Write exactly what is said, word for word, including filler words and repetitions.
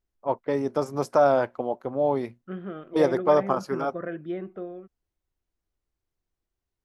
Ok, entonces no está como que muy, Ujú. Y muy hay adecuado lugares en para la los que no ciudad. corre el viento.